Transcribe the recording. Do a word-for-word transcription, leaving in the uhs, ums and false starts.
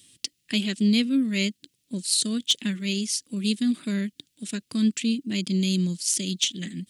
I have never read of such a race or even heard of a country by the name of Sageland.